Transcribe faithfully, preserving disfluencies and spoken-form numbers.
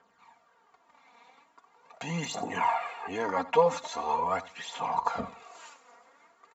песня я готов целовать песок